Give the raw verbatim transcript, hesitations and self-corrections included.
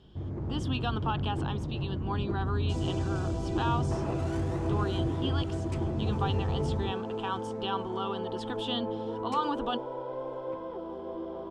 This week on the podcast, I'm speaking with Morning Reveries and her spouse, Dorian Helix. You can find their Instagram accounts down below in the description, along with a bunch